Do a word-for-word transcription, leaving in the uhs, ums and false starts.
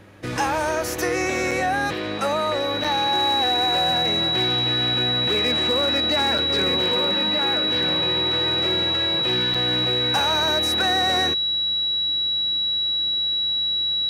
I'll stay up all night, waiting for the downtown. I'd spend